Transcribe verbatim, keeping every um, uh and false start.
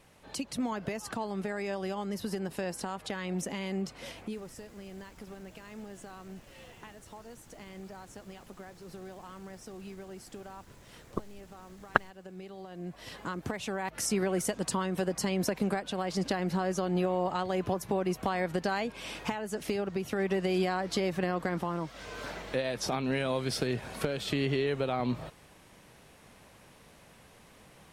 Ticked my best column very early on. This was in the first half, James, and you were certainly in that because when the game was um, at its hottest and uh, certainly up for grabs, it was a real arm wrestle. You really stood up, plenty of um, run out of the middle and um, pressure acts. You really set the tone for the team. So congratulations, James Hose, on your uh, Leopold Sporties Player of the Day. How does it feel to be through to the uh, G F N L Grand Final? Yeah, it's unreal. Obviously, first year here, but um.